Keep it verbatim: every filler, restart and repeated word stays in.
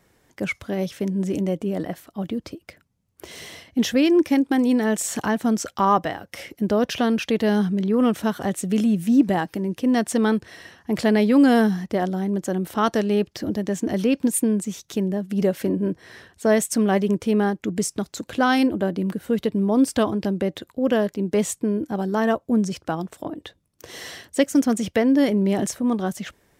Gespräch finden Sie in der D L F-Audiothek. In Schweden kennt man ihn als Alfons Åberg. In Deutschland steht er millionenfach als Willi Wiberg in den Kinderzimmern. Ein kleiner Junge, der allein mit seinem Vater lebt und in dessen Erlebnissen sich Kinder wiederfinden. Sei es zum leidigen Thema »Du bist noch zu klein« oder dem gefürchteten Monster unterm Bett oder dem besten, aber leider unsichtbaren Freund. sechsundzwanzig Bände in mehr als fünfunddreißig Sprachen.